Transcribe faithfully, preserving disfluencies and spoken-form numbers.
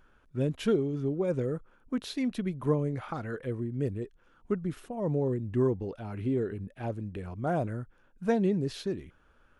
Then, too, the weather, which seemed to be growing hotter every minute, would be far more endurable out here in Avondale Manor than in this city.